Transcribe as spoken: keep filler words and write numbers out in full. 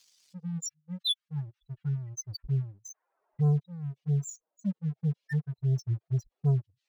Students rich life to finance his fees. And here is second quick advertisement for this project.